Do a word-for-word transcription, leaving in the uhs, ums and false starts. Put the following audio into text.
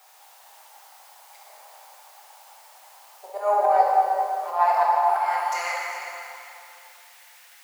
You know what my old man did?